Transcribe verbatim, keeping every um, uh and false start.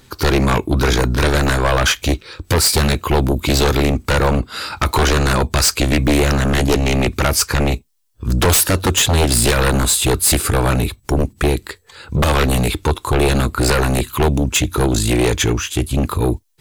ktorý mal udržať drevené valašky, plstené klobúky s orlím perom a kožené opasky vybíjané medenými prackami v dostatočnej vzdialenosti od cifrovaných pumpiek, bavlnených podkolienok, zelených klobúčikov s diviačou štetinkou,